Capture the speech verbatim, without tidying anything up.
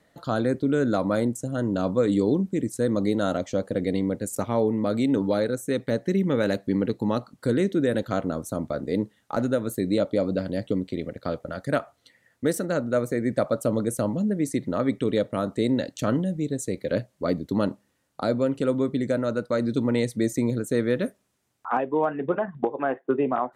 කාලය තුළ ළමයින් සහ නව යොවුන් පිරිස මගින් ආරක්ෂා කර ගැනීමට සහ ඔවුන් මගින් වෛරසය පැතිරීම වැළැක්වීමට කුමක් කළ යුතුද යන කාරණාව සම්බන්ධයෙන් අද දවසේදී අපි අවධානයක් යොමු කිරීමට කල්පනා කරා. මේ සඳහා අද දවසේදී අපත් සමග සම්බන්ධ වී සිටිනා වික්ටෝරියා ප්‍රාන්තයෙන් චන්න වීරසේකර වෛද්‍යතුමන්. ආයුබෝවන් කියලා ඔබ පිළිගන්නවා අදත් වෛද්‍යතුමනි එස් බී එස් සිංහල සේවයට. ආයුබෝවන් නිබුණ බොහොම ස්තුතියි මාව